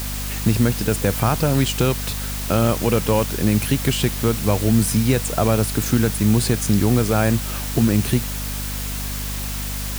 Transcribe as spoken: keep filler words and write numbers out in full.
nicht möchte, dass der Vater irgendwie stirbt äh, oder dort in den Krieg geschickt wird, warum sie jetzt aber das Gefühl hat, sie muss jetzt ein Junge sein, um in den Krieg